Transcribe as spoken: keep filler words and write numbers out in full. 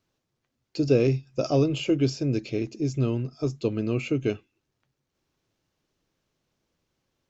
Today, the Allen Sugar Syndicate is known as Domino Sugar.